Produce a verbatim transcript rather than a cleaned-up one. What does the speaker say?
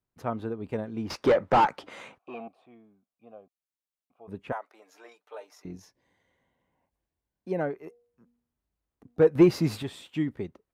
time so that we can at least get back into, you know, for the Champions League places. You know, it, but this is just stupid.